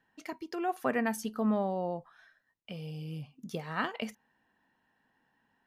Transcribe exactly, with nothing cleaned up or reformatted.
el capítulo fueron así como, eh, ya, es-